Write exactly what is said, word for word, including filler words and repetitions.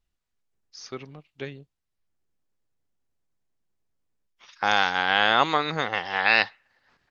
Sırmır değil. Ha, aman he.